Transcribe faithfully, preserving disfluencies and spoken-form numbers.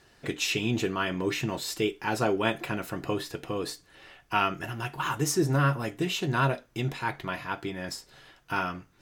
a change in my emotional state as I went kind of from post to post. Um, and I'm like, wow, this is not like, this should not impact my happiness. Um,